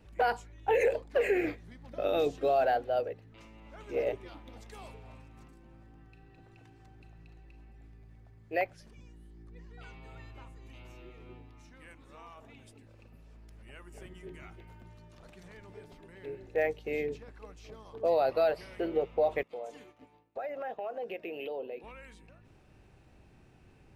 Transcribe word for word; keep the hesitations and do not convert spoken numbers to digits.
Oh god, I love it. Yeah. Next. Everything you got. I can handle this from here. Thank you. Oh, I got a silver pocket watch. Why is my Honda getting low? Like.